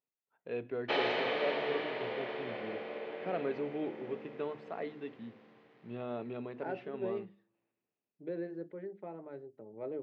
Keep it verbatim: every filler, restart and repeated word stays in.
É, pior que essa eu não tava confundindo. Cara, mas eu vou, eu vou ter que dar uma saída aqui. Minha, minha mãe tá me Ah, tudo chamando. bem. Beleza, depois a gente fala mais então. Valeu.